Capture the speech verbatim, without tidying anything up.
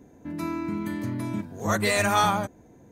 Working hard.